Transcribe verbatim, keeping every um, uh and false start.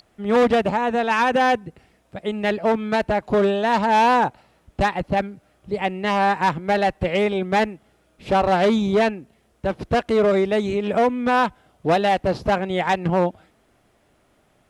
يوجد هذا العدد فإن الأمة كلها تأثم لأنها أهملت علما شرعيا تفتقر إليه الأمة ولا تستغني عنه